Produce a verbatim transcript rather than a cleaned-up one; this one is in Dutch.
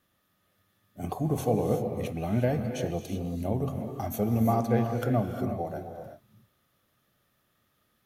Een goede follow-up is belangrijk, zodat indien nodig aanvullende maatregelen genomen kunnen worden.